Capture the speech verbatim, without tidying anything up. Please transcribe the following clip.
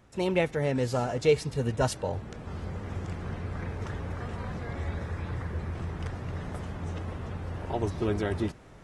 It's named after him, is uh, adjacent to the Dust Bowl. All those buildings are adjacent.